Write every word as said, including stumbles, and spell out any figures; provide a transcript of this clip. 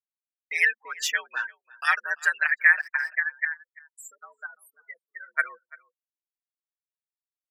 तेलको छेउमा अर्धचन्द्राकार आकारका सुनौला सूर्य किरणहरू